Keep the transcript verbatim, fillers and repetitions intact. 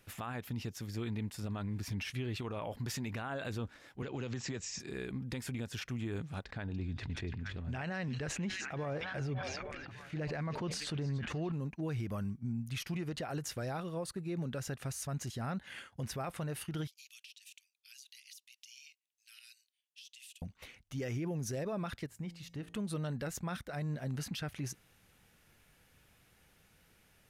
Wahrheit finde ich jetzt sowieso in dem Zusammenhang ein bisschen schwierig oder auch ein bisschen egal. Also oder oder willst du jetzt, äh, denkst du, die ganze Studie hat keine Legitimität? Nein, nein, das nicht. Aber also vielleicht einmal kurz zu den Methoden und Urhebern. Die Studie wird ja alle zwei Jahre rausgegeben und das seit fast zwanzig Jahren. Und zwar von der Friedrich-Ebert-Stiftung, also der S P D-nahen Stiftung. Die Erhebung selber macht jetzt nicht die Stiftung, sondern das macht ein, ein wissenschaftliches